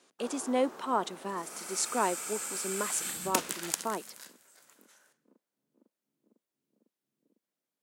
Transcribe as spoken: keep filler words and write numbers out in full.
It is no part of ours to describe what was a massacre rather than a fight.